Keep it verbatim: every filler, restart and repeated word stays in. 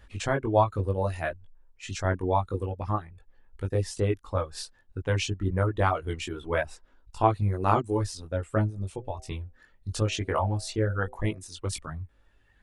He tried to walk a little ahead. She tried to walk a little behind, but they stayed close, that there should be no doubt whom she was with, talking in loud voices of their friends in the football team, until she could almost hear her acquaintances whispering.